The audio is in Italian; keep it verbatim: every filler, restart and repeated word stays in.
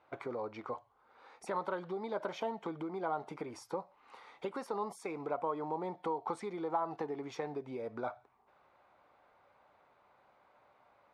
archeologico. Siamo tra il duemilatrecento e il duemila avanti Cristo e questo non sembra poi un momento così rilevante delle vicende di Ebla.